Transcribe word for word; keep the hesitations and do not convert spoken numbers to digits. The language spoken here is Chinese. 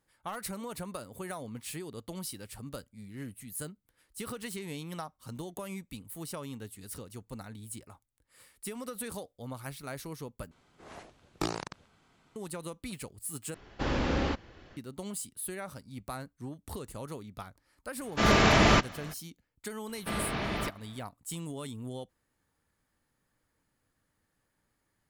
而沉没成本会让我们持有的东西的成本与日俱增。结合这些原因呢，很多关于禀赋效应的决策就不难理解了。节目的最后，我们还是来说说本目叫做敝帚自珍。你的东西虽然很一般，如破笤帚一般，但是我们要的珍惜。正如那句俗语讲的一样，金窝银窝。